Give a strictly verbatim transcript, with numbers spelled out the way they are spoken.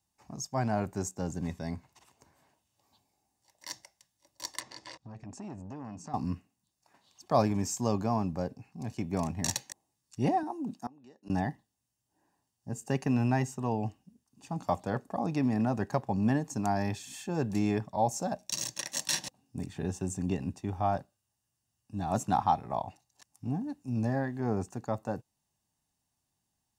Let's find out if this does anything. I can see it's doing something. It's probably gonna be slow going, but I'm gonna keep going here. Yeah, I'm, I'm getting there. It's taking a nice little chunk off there. Probably give me another couple minutes and I should be all set. Make sure this isn't getting too hot. No, it's not hot at all. And there it goes, took off that